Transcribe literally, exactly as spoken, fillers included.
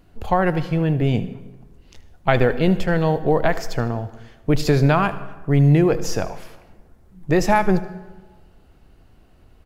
part of a human being, either internal or external, which does not renew itself. This happens